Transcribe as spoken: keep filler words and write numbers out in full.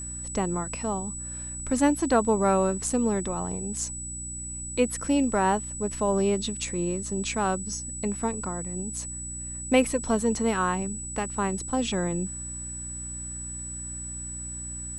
Denmark Hill, presents a double row of similar dwellings. Its clean breath, with foliage of trees and shrubs in front gardens, makes it pleasant to the eye that finds pleasure in